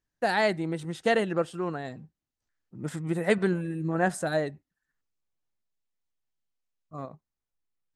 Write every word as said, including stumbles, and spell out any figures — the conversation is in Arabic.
لا عادي، مش مش كاره لبرشلونه يعني. بف- بتحب المنافسه عادي. اه